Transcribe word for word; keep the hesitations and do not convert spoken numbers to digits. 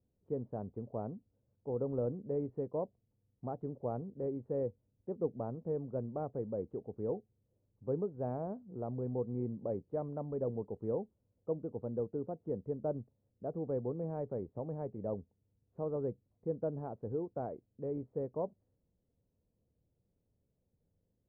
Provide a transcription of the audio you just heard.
trên sàn chứng khoán. Cổ đông lớn đê i xê Corp, mã chứng khoán đê i xê, tiếp tục bán thêm gần ba phẩy bảy triệu cổ phiếu. Với mức giá là mười một nghìn bảy trăm năm mươi đồng một cổ phiếu, Công ty cổ phần đầu tư phát triển Thiên Tân đã thu về bốn mươi hai phẩy sáu mươi hai tỷ đồng. Sau giao dịch, Thiên Tân hạ sở hữu tại đê i xê Corp